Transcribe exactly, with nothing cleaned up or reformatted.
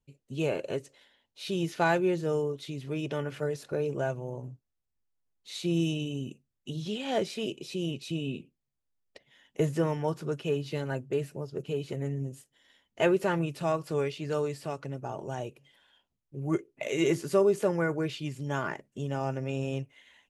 Yeah, it's she's five years old. She's reading on the first grade level. She, yeah, she she she is doing multiplication, like basic multiplication, and it's, every time you talk to her, she's always talking about like it's, it's always somewhere where she's not, you know what I mean?